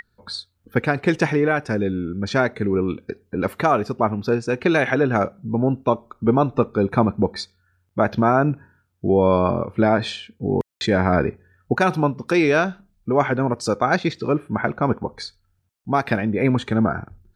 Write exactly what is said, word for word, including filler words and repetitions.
فكان كل تحليلاتها للمشاكل والافكار اللي تطلع في المسلسل كلها يحللها بمنطق بمنطق الكوميك بوكس باتمان وفلاش والاشياء هذه، وكانت منطقيه لواحد عمره تسعة عشر يشتغل في محل كوميك بوكس، ما كان عندي اي مشكله معها.